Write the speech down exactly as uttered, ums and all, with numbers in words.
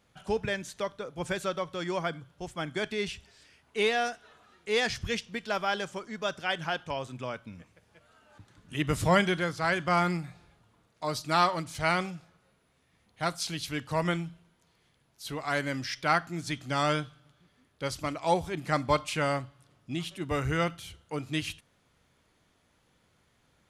Koblenz, Doktor, Professor Doktor Joachim Hofmann-Göttich. Er, er spricht mittlerweile vor über dreieinhalbtausend Leuten. Liebe Freunde der Seilbahn aus nah und fern, herzlich willkommen zu einem starken Signal, das man auch in Kambodscha nicht überhört und nicht